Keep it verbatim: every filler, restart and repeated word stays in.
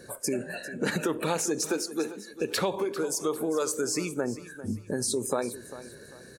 to the passage, that's the topic that's before us this evening. And so thank